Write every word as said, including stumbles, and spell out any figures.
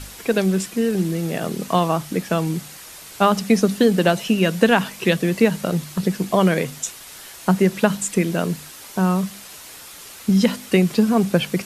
den beskrivningen av att liksom, ja, att det finns något fint i det, att hedra kreativiteten, att liksom honor it, att ge plats till den. Ja. Jätteintressant perspektiv.